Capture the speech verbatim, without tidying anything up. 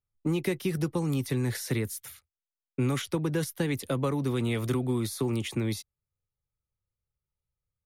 Никаких дополнительных средств. Но чтобы доставить оборудование в другую солнечную систему,